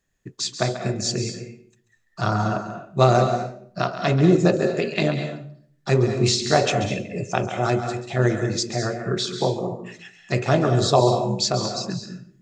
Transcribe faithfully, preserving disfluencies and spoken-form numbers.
expectancy. Uh, but uh, I knew that at the end, I would be stretching it if I tried to carry these characters forward. They kind of resolve themselves in